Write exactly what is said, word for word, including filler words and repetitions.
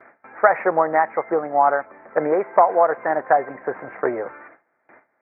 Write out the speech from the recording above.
fresher, more natural feeling water, then the Ace saltwater sanitizing system's for you.